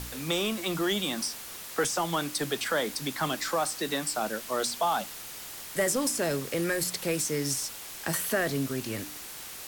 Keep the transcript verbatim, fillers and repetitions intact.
The main ingredients for someone to betray, to become a trusted insider or a spy. There's also, in most cases, a third ingredient.